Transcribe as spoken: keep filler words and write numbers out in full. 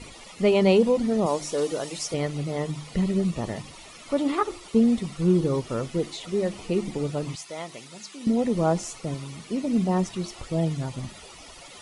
They enabled her also to understand the man better and better, for to have a thing to brood over which we are capable of understanding must be more to us than even the master's playing of it.